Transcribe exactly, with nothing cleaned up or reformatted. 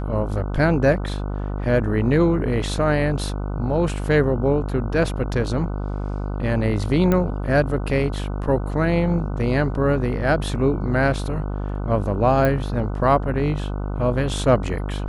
of the Pandects had renewed a science most favorable to despotism, and his venal advocates proclaimed the emperor the absolute master of the lives and properties of his subjects.